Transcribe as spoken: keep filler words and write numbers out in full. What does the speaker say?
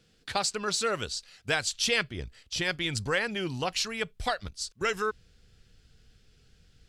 customer service. That's Champion. Champion's brand new luxury apartments. River.